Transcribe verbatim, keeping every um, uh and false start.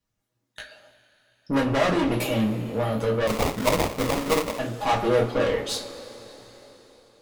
Lombardi became one of the most notable and popular players.